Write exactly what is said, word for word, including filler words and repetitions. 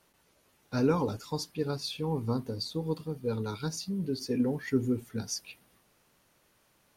Alors la transpiration vint à sourdre vers la racine de ses longs cheveux flasques.